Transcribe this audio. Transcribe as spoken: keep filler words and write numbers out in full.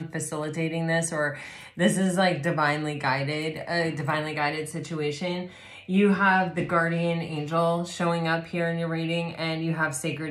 facilitating this, or this is like divinely guided, a divinely guided situation. You have the guardian angel showing up here in your reading, and you have sacred